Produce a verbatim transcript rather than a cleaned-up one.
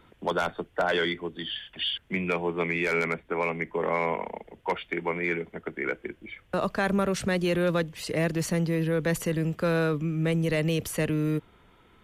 vadászat tájaihoz is, és mindahhoz, ami jellemezte valamikor a kastélyban élőknek az életét is. Akár Maros megyéről, vagy Erdőszentgyörgyről beszélünk, mennyire népszerű